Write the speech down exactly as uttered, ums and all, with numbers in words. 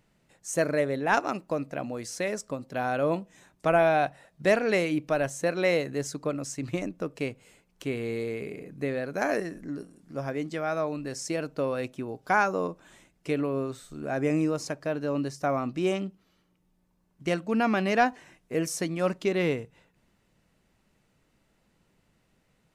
se rebelaban contra Moisés, contra Aarón, para verle y para hacerle de su conocimiento que, que de verdad los habían llevado a un desierto equivocado, que los habían ido a sacar de donde estaban bien. De alguna manera, el Señor quiere